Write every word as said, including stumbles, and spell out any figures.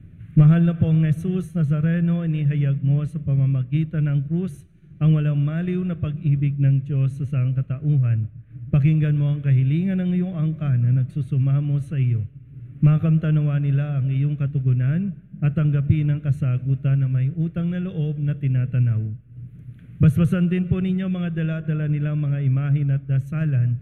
Mahal na pong Jesus Nazareno, inihayag mo sa pamamagitan ng krus ang walang maliw na pag-ibig ng Diyos sa sangkatauhan. Pakinggan mo ang kahilingan ng iyong angkan na nagsusumamo sa iyo. Makamtanawa nila ang iyong katugunan at tanggapin ang kasagutan na may utang na loob na tinatanaw. Basbasan din po ninyo mga dala-dala nilang mga imahin at dasalan